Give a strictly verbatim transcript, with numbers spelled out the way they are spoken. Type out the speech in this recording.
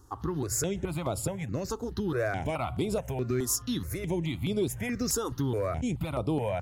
a promoção e preservação de nossa cultura. Parabéns a todos e viva o Divino Espírito Santo, Imperador.